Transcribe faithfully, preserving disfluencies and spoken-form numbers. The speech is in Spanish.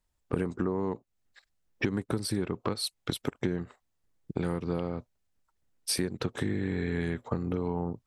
Por ejemplo, yo me considero paz, pues porque la verdad siento que cuando